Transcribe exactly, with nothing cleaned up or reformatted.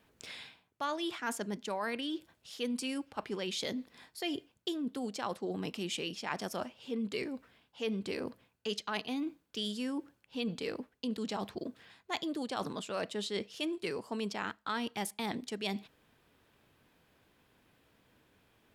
Bali has a majority Hindu population, 所以印度教徒我们也可以学一下，叫做 Hindu, Hindu, H I N D U, Hindu, 印度教徒。那印度教怎么说？就是 Hindu 后面加 I S M 就变